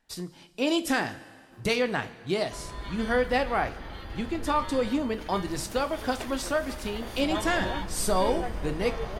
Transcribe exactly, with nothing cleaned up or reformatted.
Anytime, day or night. Yes, you heard that right. You can talk to a human on the Discover customer service team anytime. So, the next...